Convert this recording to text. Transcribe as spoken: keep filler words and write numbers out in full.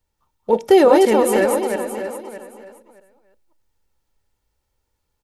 어때요? 재밌어요?